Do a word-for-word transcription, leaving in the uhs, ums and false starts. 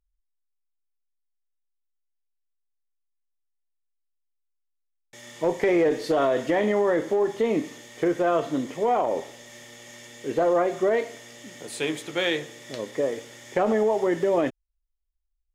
Okay, it's uh, January fourteenth, two thousand twelve. Is that right, Greg? It seems to be. Okay. Tell me what we're doing.